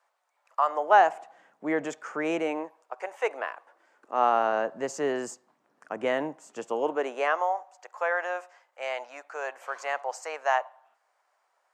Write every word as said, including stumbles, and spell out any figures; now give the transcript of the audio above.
On the left, we are just creating a config map. Uh, this is, again, it's just a little bit of YAML, it's declarative, and you could, for example, save that